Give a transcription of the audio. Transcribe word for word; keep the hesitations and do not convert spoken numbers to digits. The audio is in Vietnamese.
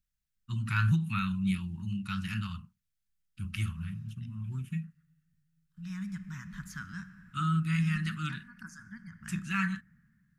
Ông càng hút vào nhiều ông càng dễ ăn đòn, kiểu kiểu đấy, nói chung là vui phết. Nghe nó Nhật Bản thật sự á. Ừ, nghe nghe Nhật ừ. Thật sự rất Nhật Bản. Thực ra nhá,